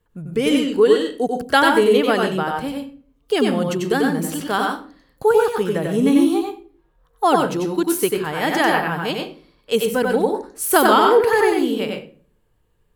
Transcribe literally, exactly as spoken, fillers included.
بالکل اکتا دینے والی بات ہے کہ موجودہ نسل کا کوئی عقیدہ ہی نہیں ہے اور جو کچھ سکھایا جا رہا ہے اس پر وہ سوال اٹھا رہی ہے۔